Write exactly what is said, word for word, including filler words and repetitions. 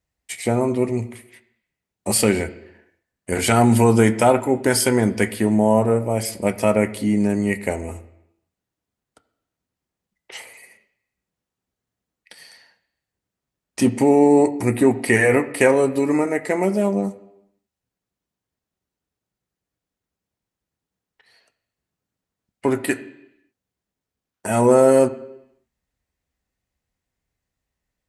Acho que já não durmo. Ou seja, eu já me vou deitar com o pensamento daqui a uma hora vai, vai estar aqui na minha cama. Tipo, porque eu quero que ela durma na cama dela. Porque ela